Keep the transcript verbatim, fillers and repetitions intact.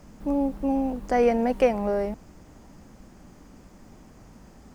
ใจเย็นไม่เก่งเลย